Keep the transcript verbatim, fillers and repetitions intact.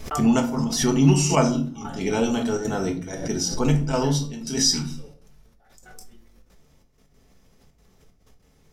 en una formación inusual integrada en una cadena de caracteres conectados entre sí.